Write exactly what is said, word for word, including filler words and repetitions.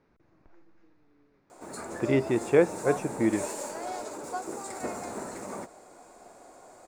Третья часть а четыре.